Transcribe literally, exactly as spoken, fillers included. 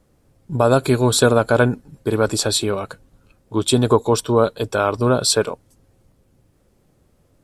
Badakigu zer dakarren pribatizazioak: gutxieneko kostua eta ardura zero.